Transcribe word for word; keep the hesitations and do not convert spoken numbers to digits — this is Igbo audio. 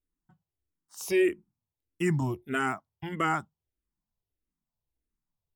si ibu na mba